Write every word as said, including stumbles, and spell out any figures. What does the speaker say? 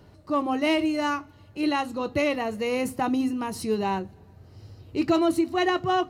como Lérida y las goteras de esta misma ciudad. Y como si fuera poco,